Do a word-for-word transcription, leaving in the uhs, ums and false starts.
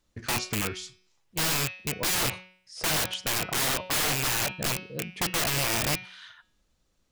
the customers. Yeah, well, such that all, all of that, uh, triple A,